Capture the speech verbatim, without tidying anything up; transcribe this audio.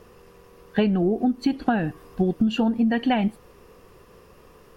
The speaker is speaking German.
Renault und Citroën boten schon in der kleinsten